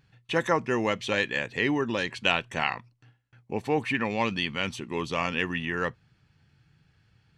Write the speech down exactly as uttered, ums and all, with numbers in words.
check out their website at hayward lakes dot com. Well, folks, you know, one of the events that goes on every year up